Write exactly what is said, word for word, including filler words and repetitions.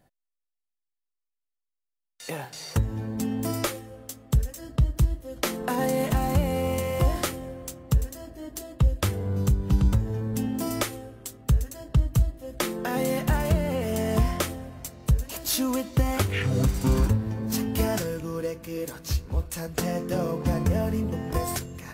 Yeah. Aye, aye. Aye, aye. Hit you with that. 착한 얼굴에 그렇지 못한 태도 가녀린 몸매